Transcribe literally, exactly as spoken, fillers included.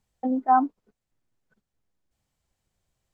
Anika.